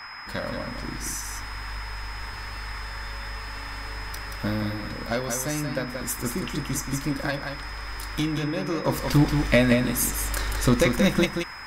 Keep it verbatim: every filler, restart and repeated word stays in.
Caroline, please. Uh, I was saying that statistically speaking, I'm in the middle of two enemies. So technically